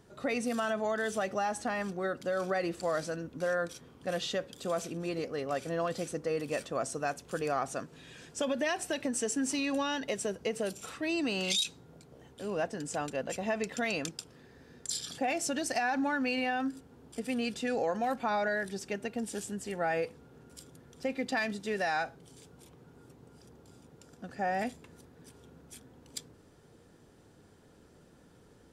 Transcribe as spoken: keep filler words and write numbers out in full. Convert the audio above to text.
a crazy amount of orders like last time, we're they're ready for us, and they're going to ship to us immediately. Like, and it only takes a day to get to us, so that's pretty awesome. So, but that's the consistency you want. It's a it's a creamy. Ooh, that didn't sound good. Like a heavy cream. Okay, so just add more medium if you need to, or more powder. Just get the consistency right. Take your time to do that. Okay.